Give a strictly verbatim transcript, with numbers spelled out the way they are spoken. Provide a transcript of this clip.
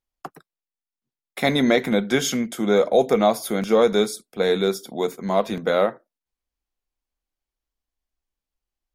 Can you make an addition to the Openness to Enjoy This playlist with Martin Bare?